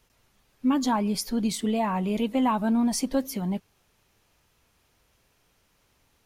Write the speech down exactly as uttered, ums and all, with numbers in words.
Ma già gli studi sulle ali rivelavano una situazione